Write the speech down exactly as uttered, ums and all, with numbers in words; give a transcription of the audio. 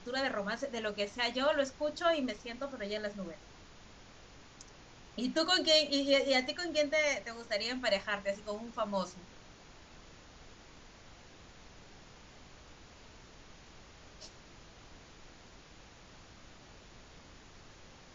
de romance, de lo que sea, yo lo escucho y me siento pero ya en las nubes. ¿Y tú con quién, y, y a ti con quién te, te gustaría emparejarte, así con un famoso?